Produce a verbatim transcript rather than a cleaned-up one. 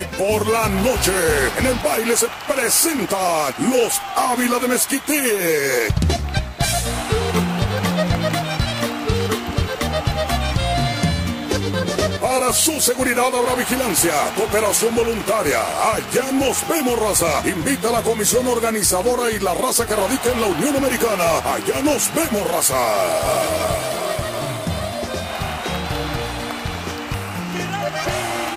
Por la noche, en el baile se presentan los Ávila de Mezquite. Para su seguridad habrá vigilancia, cooperación voluntaria. Allá nos vemos, raza. Invita a la comisión organizadora y la raza que radica en la Unión Americana. Allá nos vemos, raza.